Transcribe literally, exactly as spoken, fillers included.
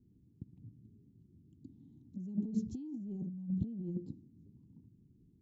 Запусти зерна. Привет.